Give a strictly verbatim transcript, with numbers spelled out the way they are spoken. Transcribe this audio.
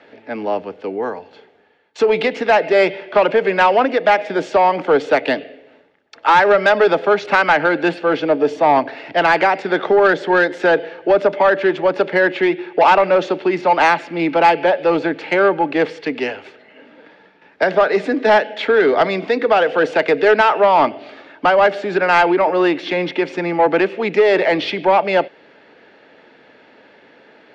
in love with the world. So we get to that day called Epiphany. Now I want to get back to the song for a second. I remember the first time I heard this version of the song, and I got to the chorus where it said, what's a partridge, what's a pear tree? Well, I don't know, so please don't ask me, but I bet those are terrible gifts to give. And I thought, isn't that true? I mean, think about it for a second. They're not wrong. My wife, Susan, and I, we don't really exchange gifts anymore, but if we did, and she brought me a